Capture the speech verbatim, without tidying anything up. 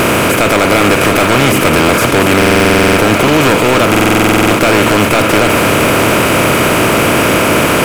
è stata la grande protagonista dell'Expo di concluso, ora notare i contatti